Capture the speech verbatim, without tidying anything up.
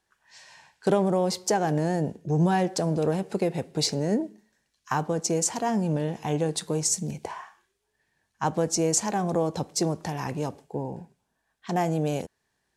그러므로 십자가는 무모할 정도로 헤프게 베푸시는 아버지의 사랑임을 알려주고 있습니다. 아버지의 사랑으로 덮지 못할 악이 없고 하나님의